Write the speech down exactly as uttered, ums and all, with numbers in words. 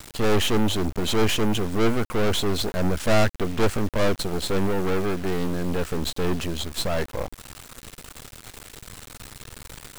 locations and positions of river courses and the fact of different parts of a single river being in different stages of cycle.